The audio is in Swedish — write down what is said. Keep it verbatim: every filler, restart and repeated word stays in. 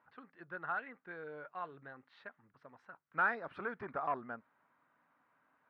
Jag tror inte, den här är inte allmänt känd på samma sätt. Nej, absolut inte allmänt